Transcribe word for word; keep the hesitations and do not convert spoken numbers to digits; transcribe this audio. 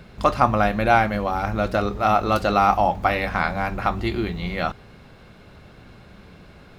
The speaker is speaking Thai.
ก็ทำอะไรไม่ได้ไหมวะเราจะเราจะลาออกไปหางานทำที่อื่นอย่างนี้เหรอ